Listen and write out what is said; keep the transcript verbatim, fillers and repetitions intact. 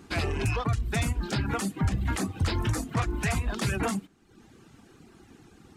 Rock dance rhythm. Rock dance rhythm.